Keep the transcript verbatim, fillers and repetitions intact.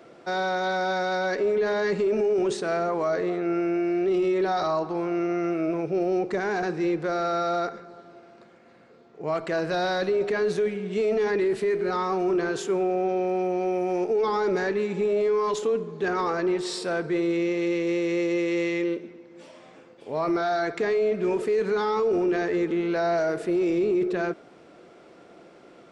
إله موسى وإني لأظنه كاذبا وكذلك زين لفرعون سوء عمله وصد عن السبيل وما كيد فرعون إلا في تباب.